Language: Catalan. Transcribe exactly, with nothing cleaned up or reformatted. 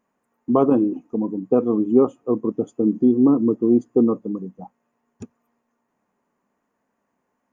Va tenir com a comtat religiós el protestantisme metodista nord-americà.